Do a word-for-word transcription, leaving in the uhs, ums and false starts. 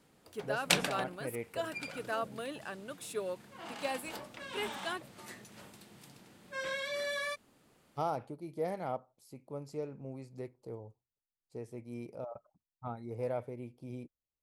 کتاب دُکان منٛز کانٛہہ تہِ کتاب مٔلۍ اننُک شوق تِکیازِ پرٛٮ۪تھ کانٛہہ हाँ, क्योंकि क्या है ना, आप सीक्वेंशियल मूवीज देखते हो, जैसे कि अ, हाँ, ये हेरा फेरी की ही